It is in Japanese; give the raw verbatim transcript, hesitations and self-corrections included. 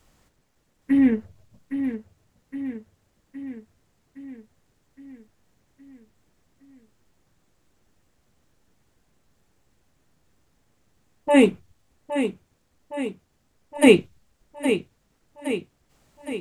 うん、うん、うん、うん、うん、うん、うん、うん、はい、はい、はい、はい、はい、はい、はい。